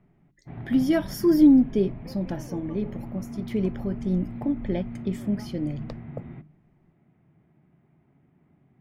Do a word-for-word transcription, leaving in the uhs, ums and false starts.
Plusieurs sous-unités sont assemblées pour constituer les protéines complètes et fonctionnelles.